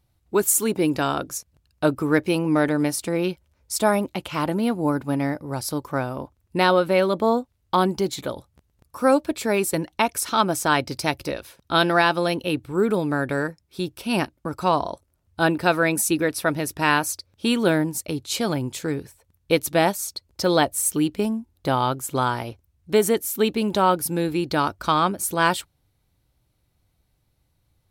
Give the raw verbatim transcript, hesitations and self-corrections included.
with Sleeping Dogs, a gripping murder mystery starring Academy Award winner Russell Crowe. Now available on digital. Crowe portrays an ex-homicide detective unraveling a brutal murder he can't recall. Uncovering secrets from his past, he learns a chilling truth. It's best to let sleeping dogs lie. Visit sleeping dogs movie dot com slash